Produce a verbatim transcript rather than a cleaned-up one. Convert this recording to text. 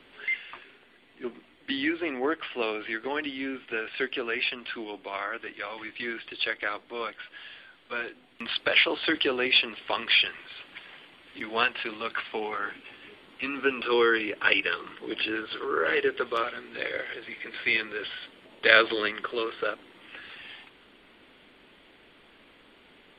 you'll be using workflows. You're going to use the circulation toolbar that you always use to check out books, but in special circulation functions, you want to look for inventory item, which is right at the bottom there, as you can see in this dazzling close-up.